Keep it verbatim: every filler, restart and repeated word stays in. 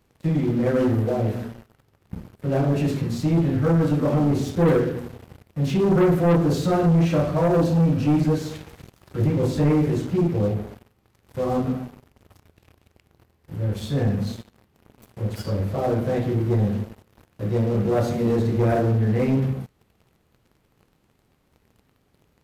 to you, Mary, your wife. For that which is conceived in her is of the Holy Spirit, and she will bring forth a son. You shall call his name Jesus, for he will save his people from their sins. Let's pray. Father, thank you again. Again, what a blessing it is to gather in your name.